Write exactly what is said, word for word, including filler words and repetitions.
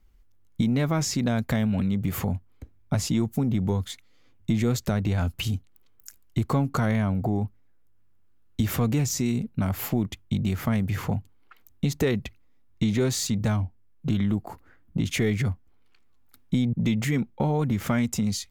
e never see that kind money before. As he open the box, he just start dey happy. He come carry am go. He forget say na food he dey find before. Instead, he just sit down, dey look the treasure. He dey dream all the fine things